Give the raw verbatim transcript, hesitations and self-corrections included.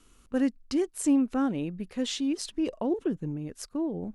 But it did seem funny because she used to be older than me at school.